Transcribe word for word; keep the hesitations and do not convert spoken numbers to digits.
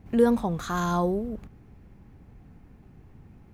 เรื่องของเขา